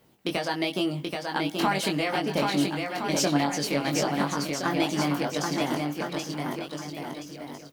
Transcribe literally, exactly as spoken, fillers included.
Because I'm making, because I'm, I'm making, tarnishing their reputation in someone else's feelings. I'm making them feel just as bad.